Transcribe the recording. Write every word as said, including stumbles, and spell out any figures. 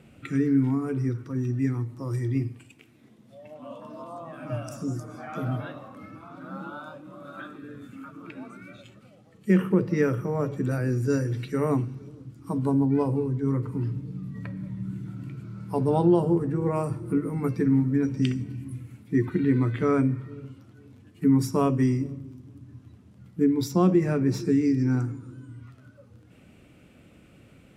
الكريم وآله الطيبين الطاهرين. إخوتي أخواتي الأعزاء الكرام، عظم الله أجوركم، عظم الله أجور الأمة المؤمنة في كل مكان بمصاب بمصابها بسيدنا